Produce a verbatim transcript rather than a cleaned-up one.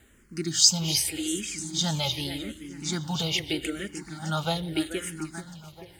Když si myslíš, že nevím, že budeš bydlet v novém bytě v Plzni.